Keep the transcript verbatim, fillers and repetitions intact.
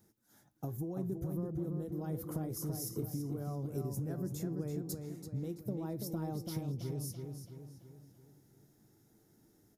Avoid the proverbial midlife crisis, if you will. It is never too late. Make the lifestyle changes.